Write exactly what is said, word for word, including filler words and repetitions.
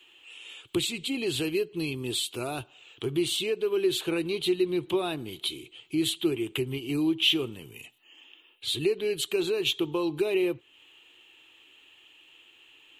Посетили заветные места, побеседовали с хранителями памяти, историками и учеными. Следует сказать, что Болгария